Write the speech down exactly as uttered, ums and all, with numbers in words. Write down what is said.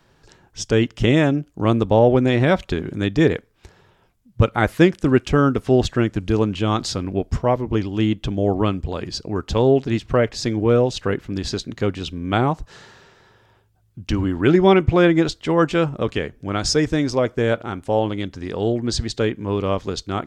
State can run the ball when they have to, and they did it. But I think the return to full strength of Dillon Johnson will probably lead to more run plays. We're told that he's practicing well, straight from the assistant coach's mouth. Do we really want him playing against Georgia? Okay, when I say things like that, I'm falling into the old Mississippi State mode of let's not